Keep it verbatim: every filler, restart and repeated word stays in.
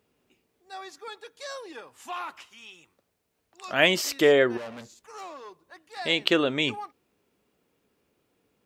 Now he's going to kill you. Fuck him. Look, I ain't scared, Roman. He ain't killing me.